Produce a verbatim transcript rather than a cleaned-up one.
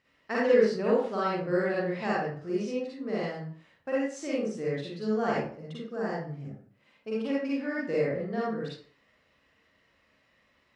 And there is no flying bird under heaven pleasing to man, but it sings there to delight and to gladden him, and can be heard there in numbers